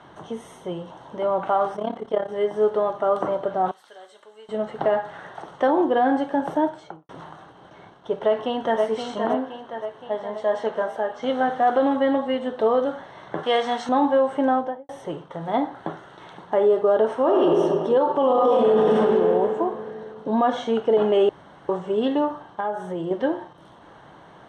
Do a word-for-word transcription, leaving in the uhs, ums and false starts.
Esqueci. Dei uma pausinha, porque às vezes eu dou uma pausinha pra dar uma misturadinha pro vídeo não ficar tão grande e cansativo. Que pra quem tá assistindo, a gente acha cansativo, acaba não vendo o vídeo todo e a gente não vê o final da receita, né? Aí agora foi isso. O que eu coloquei no ovo, uma xícara e meia de polvilho azedo.